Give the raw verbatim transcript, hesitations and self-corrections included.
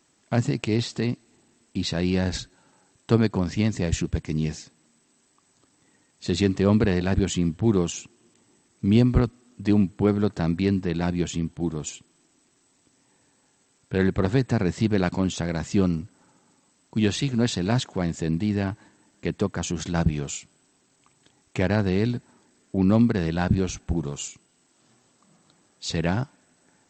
hace que éste, Isaías, tome conciencia de su pequeñez. Se siente hombre de labios impuros, miembro de un pueblo también de labios impuros. Pero el profeta recibe la consagración, cuyo signo es el ascua encendida que toca sus labios, que hará de él un hombre de labios puros. Será,